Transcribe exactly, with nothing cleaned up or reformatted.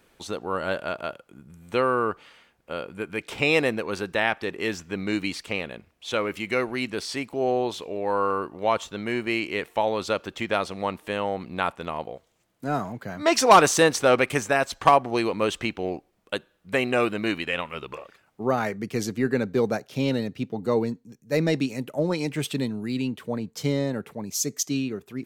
that were uh, uh, their uh, the, the canon that was adapted is the movie's canon. So if you go read the sequels or watch the movie, it follows up the two thousand one film, not the novel. Oh, okay. Makes a lot of sense though, because that's probably what most people uh, they know the movie, they don't know the book. Right, because if you're going to build that canon and people go in, they may be in, only interested in reading twenty ten or twenty sixty or three